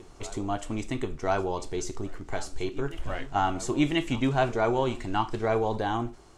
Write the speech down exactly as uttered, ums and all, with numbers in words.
too much. When you think of drywall, it's basically compressed paper. Right. Um, so even if you do have drywall, you can knock the drywall down,